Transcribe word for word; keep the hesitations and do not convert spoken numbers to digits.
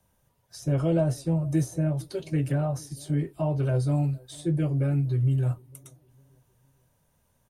Ces relations desservent toutes les gares situées hors de la zone suburbaine de Milan.